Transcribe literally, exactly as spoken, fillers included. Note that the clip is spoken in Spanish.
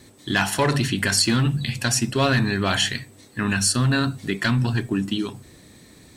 La fortificación está situada en el valle, en una zona de campos de cultivo.